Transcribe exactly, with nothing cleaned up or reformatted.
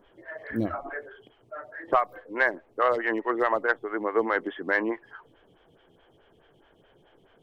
Ναι. ΣΑΠ, ναι. Τώρα ο Γενικός Γραμματέας του Δήμου εδώ μου επισημαίνει